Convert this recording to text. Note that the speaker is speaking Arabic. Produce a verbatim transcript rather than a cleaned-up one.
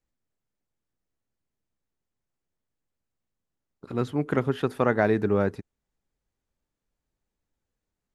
خلاص، ممكن اخش اتفرج عليه دلوقتي.